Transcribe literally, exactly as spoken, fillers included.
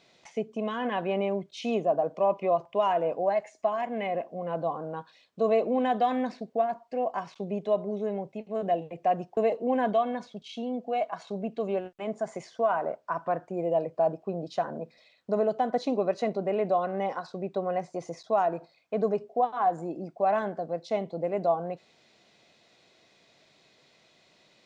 settimana viene uccisa dal proprio attuale o ex partner una donna, dove una donna su quattro ha subito abuso emotivo dall'età di dove una donna su cinque ha subito violenza sessuale a partire dall'età di quindici anni, dove l'ottantacinque per cento delle donne ha subito molestie sessuali e dove quasi il quaranta per cento delle donne